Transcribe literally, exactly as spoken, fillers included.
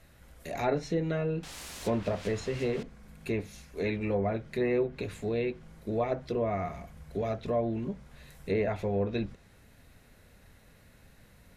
Arsenal contra P S G, que el global creo que fue cuatro a uno eh, a favor del